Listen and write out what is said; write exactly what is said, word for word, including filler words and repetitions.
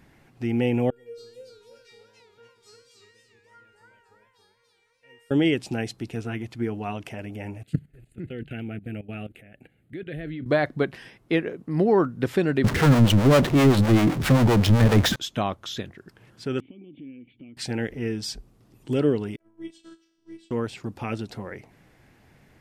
the main organism is for me, it's nice because I get to be a wildcat again. It's, it's the third time I've been a wildcat. Good to have you back, but in more definitive terms, what is the Fungal Genetics Stock Center? So the Fungal Genetics Stock Center is literally a research resource repository.